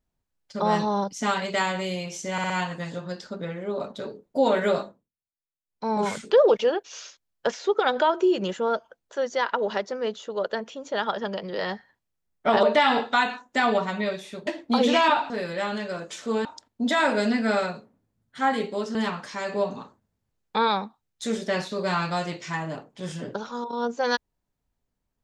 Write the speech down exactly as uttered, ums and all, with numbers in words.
特别哦，像意大利、希腊那边就会特别热，就过热不哦，对，暑。我觉得，呃，苏格兰高地，你说自驾，啊我还真没去过，但听起来好像感觉呃，还，我但我巴但我还没有去过。你知哦也，道有一辆那个车，你知道有个那个哈利波特那样开过吗？嗯，就是在苏格兰高地拍的，就是然后在那